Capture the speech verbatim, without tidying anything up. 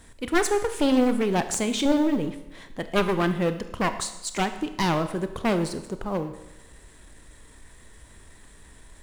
It was with a feeling of relaxation and relief that everyone heard the clocks strike the hour for the close of the poll.